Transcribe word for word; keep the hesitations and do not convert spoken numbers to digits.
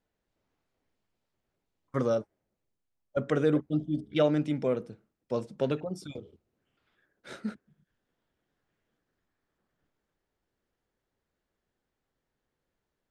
Verdade. A perder o conteúdo que realmente importa. Pode pode acontecer.